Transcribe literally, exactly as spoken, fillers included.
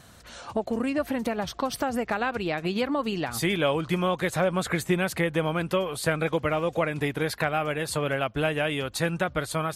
Ocurrido frente a las costas de Calabria. Guillermo Vila. Sí, lo último que sabemos, Cristina, es que de momento se han recuperado cuarenta y tres cadáveres sobre la playa y ochenta personas